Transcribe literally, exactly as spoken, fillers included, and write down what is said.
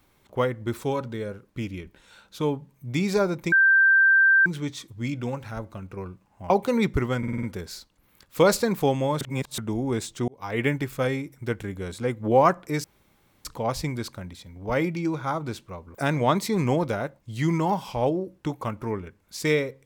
quite before their period. So these are the things which we don't have control on. How can we prevent this? First and foremost, what we need to do is to identify the triggers. Like, what is causing this condition? Why do you have this problem? And once you know that, you know how to control it. Say,